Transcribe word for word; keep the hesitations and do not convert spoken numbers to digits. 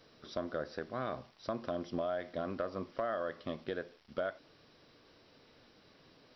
Some guys say, wow, sometimes my gun doesn't fire, I can't get it back.